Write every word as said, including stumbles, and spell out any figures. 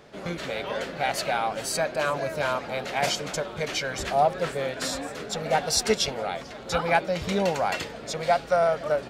Bootmaker, Pascal, is sat down with him and actually took pictures of the boots. So we got the stitching right. So we got the heel right. So we got the, the,